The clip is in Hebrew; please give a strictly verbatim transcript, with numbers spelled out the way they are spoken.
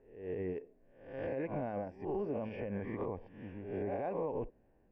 חלק מהסיפור זה גם שהן מפיקות. וגל